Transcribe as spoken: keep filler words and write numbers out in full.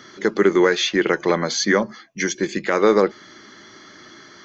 que produeixi reclamació justificada del